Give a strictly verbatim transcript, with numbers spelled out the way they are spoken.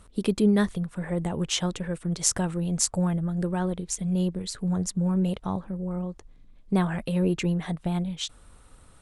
He could do nothing for her that would shelter her from discovery and scorn among the relatives and neighbors who once more made all her world. Now her airy dream had vanished.